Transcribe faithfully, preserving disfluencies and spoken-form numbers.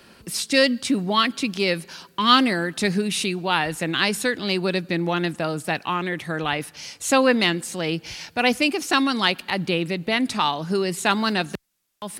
stood to want to give honor to who she was, and I certainly would have been one of those that honored her life so immensely. But I think of someone like a David Bentall, who is someone of the